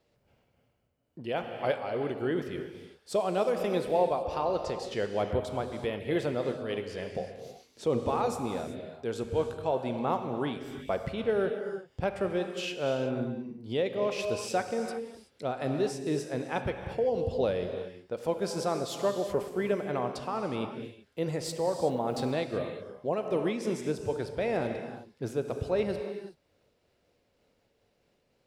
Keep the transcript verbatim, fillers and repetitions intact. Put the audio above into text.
Yeah, I, I would agree with you. So another thing as well about politics, Jared, why books might be banned. Here's another great example. So in Bosnia, there's a book called The Mountain Wreath by Peter Petrovich uh, Njegoš the Second. Uh, and this is an epic poem play that focuses on the struggle for freedom and autonomy in historical Montenegro. One of the reasons this book is banned is that the play has